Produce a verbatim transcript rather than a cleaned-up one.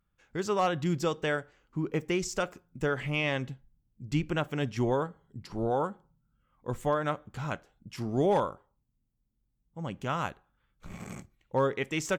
There's a lot of dudes out there who, if they stuck their hand deep enough in a drawer, drawer, or far enough, God, drawer. Oh my God. Or if they stuck